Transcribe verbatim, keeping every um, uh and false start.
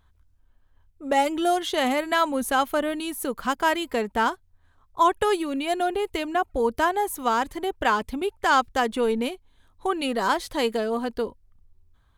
બેંગ્લોર શહેરના મુસાફરોની સુખાકારી કરતાં ઓટો યુનિયનોને તેમના પોતાના સ્વાર્થને પ્રાથમિકતા આપતા જોઈને હું નિરાશ થઈ ગયો હતો.